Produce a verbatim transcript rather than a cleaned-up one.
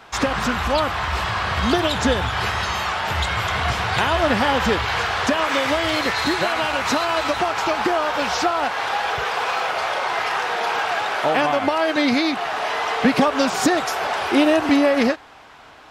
Steps in front. Middleton. Allen has it. Down the lane. He ran out of time. The Bucks don't get off his shot. Oh and my. the Miami Heat become the sixth in N B A hit.